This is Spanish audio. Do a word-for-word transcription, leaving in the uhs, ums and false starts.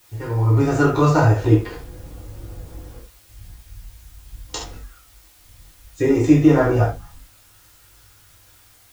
Como que empieza a hacer cosas de freak. Sí, sí tiene la mía.